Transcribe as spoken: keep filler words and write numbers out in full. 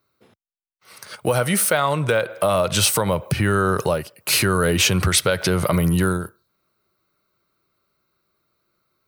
Well, have you found that uh, just from a pure like curation perspective, I mean, you're